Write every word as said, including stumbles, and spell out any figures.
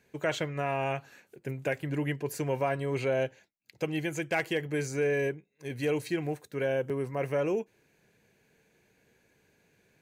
Łukaszem na tym takim drugim podsumowaniu, że to mniej więcej tak jakby z wielu filmów, które były w Marvelu,